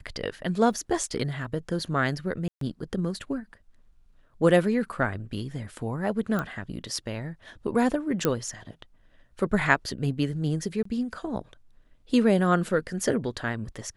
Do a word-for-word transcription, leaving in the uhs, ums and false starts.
active and loves best to inhabit those minds where it may meet with the most work. Whatever your crime be, therefore, I would not have you despair, but rather rejoice at it, for perhaps it may be the means of your being called. He ran on for a considerable time with this